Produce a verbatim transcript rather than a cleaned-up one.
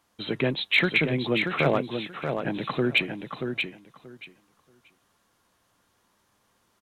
against Church of England prelates and the clergy and the clergy and the clergy.